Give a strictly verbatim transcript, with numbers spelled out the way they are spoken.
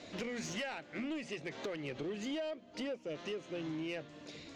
друзья. Ну, естественно, кто не друзья, те, соответственно, не